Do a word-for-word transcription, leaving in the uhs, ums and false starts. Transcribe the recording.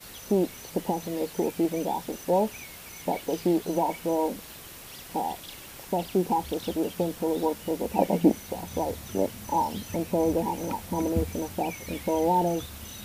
heat to potentially make cool fusion gases work, but the heat is also uh, expressed through toxicity. It can fully work as a type of heat stress, right? Yep. Um, and so you're having that combination effect, and so a lot of